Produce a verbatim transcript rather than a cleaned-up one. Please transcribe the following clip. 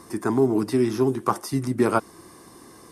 Il était un membre dirigeant du Parti libéral.